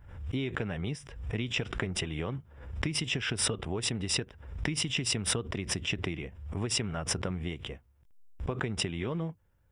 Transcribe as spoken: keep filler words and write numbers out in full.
и экономист Ричард Кантильон тысяча шестьсот восемьдесят — тысяча семьсот тридцать четыре в восемнадцатом веке. По Кантильону